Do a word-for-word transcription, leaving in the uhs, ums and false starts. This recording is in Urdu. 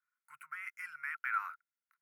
کتب علم قرات